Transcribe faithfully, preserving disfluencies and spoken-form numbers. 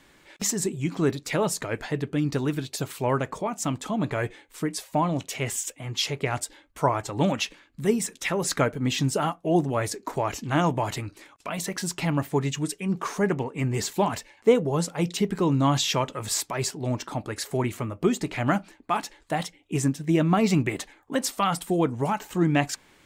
This Euclid telescope had been delivered to Florida quite some time ago for its final tests and checkouts prior to launch. These telescope missions are always quite nail-biting. SpaceX's camera footage was incredible in this flight. There was a typical nice shot of Space Launch Complex forty from the booster camera, but that isn't the amazing bit. Let's fast forward right through Max.